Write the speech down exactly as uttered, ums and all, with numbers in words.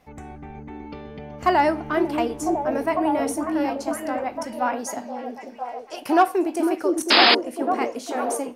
Hello, I'm Kate. I'm a veterinary nurse and P H S direct advisor. It can often be difficult to tell if your pet is showing symptoms